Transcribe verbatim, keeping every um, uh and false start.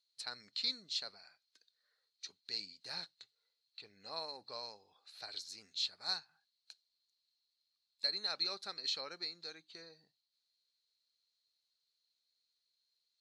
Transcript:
تمکین شود، چو بیدق که ناگاه فرزین شود. در این ابیات هم اشاره به این داره که